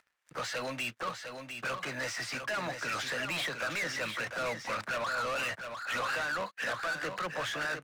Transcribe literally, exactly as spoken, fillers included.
Dos segunditos, segunditos, pero que necesitamos que los servicios también sean prestados por los trabajadores riojanos, la parte proporcional